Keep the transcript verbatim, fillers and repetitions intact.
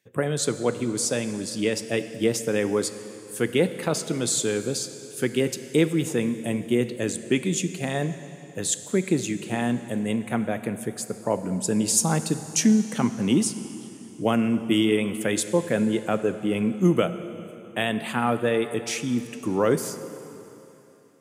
The premise of what he was saying was yes, uh, yesterday was forget customer service, forget everything and get as big as you can, as quick as you can, and then come back and fix the problems. And he cited two companies, one being Facebook and the other being Uber, and how they achieved growth